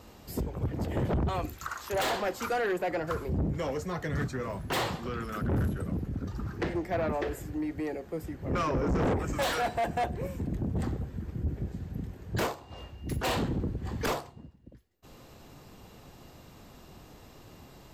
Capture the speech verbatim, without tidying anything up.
so much. Um, should I have my cheek on it, or is that gonna hurt me? No, it's not gonna hurt you at all. It's literally not gonna hurt you at all. You can cut out all this me being a pussy part. No, this is, this is good.